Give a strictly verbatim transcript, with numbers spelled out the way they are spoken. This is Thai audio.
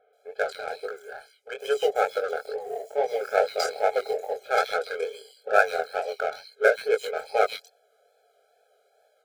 จากทหารเรือวิทยุผู้ผ่านตระหนักรู้ข้อมูลข่าวสารความมั่นคงของชาติทางทะเลรายงานข่าวอากาศและเทียบเวลามาก